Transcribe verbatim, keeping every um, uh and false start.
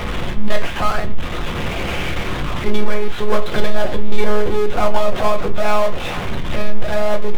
next time. Anyway, so what's gonna happen here is I want to talk about and uh,